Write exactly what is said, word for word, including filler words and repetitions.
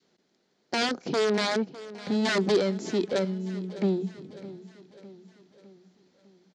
L K Y, P U B and C N B.